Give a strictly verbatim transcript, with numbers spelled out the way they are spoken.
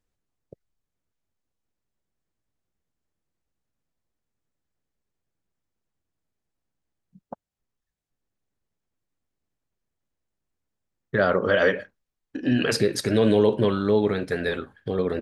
Claro, a ver, a ver. Mm, Es que, es que no, no, lo, no logro entenderlo, no logro